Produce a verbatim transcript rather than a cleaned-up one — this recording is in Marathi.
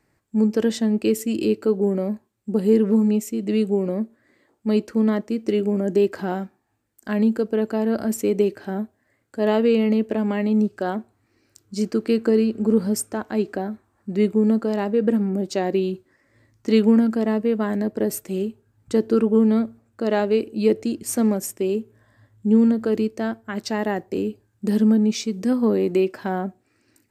मूत्रशंकेसी एक गुण, बहिर्भूमीसी द्विगुण, मैथुनाती त्रिगुण देखा. आणिक प्रकार असे देखा, करावे येणे प्रमाणे निका. जितुके करी गृहस्था ऐका, द्विगुण करावे ब्रह्मचारी. त्रिगुण करावे वानप्रस्थे, चतुर्गुण करावे यती समजते. न्यून करिता आचाराते, धर्मनिषिद्ध होय देखा.